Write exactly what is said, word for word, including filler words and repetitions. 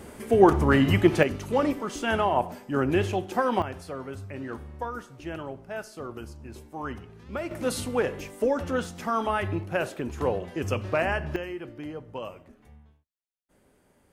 four three, you can take twenty percent off your initial termite service and your first general pest service is free. Make the switch. Fortress Termite and Pest Control. It's a bad day to be a bug.